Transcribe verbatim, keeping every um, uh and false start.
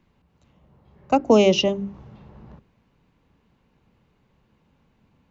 какое же